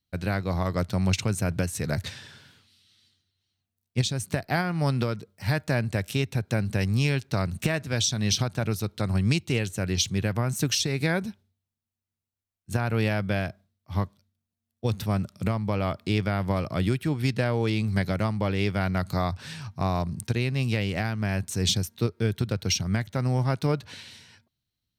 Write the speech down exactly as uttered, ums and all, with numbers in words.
drága hallgatom, most hozzád beszélek. És ezt te elmondod hetente, két hetente nyíltan, kedvesen és határozottan, hogy mit érzel és mire van szükséged. Zárójelbe, ha ott van Rambala Évával a YouTube videóink, meg a Rambala Évának a, a tréningjei, elmehetsz, és ezt tudatosan megtanulhatod.